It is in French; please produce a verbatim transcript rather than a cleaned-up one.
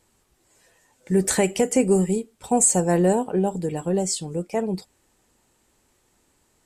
Le trait catégorie prend sa valeur lors de la relation locale entre eux.